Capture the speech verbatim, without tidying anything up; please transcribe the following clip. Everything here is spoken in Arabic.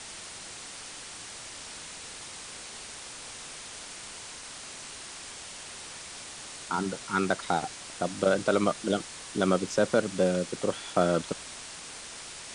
عندك عندك حق. طب انت لما لما لما بتسافر ب- بتروح